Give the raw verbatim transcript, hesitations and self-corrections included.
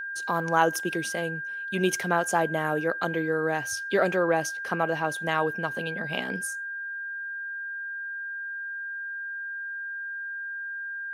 on loudspeaker saying, "You need to come outside now. You're under your arrest. You're under arrest. Come out of the house now with nothing in your hands."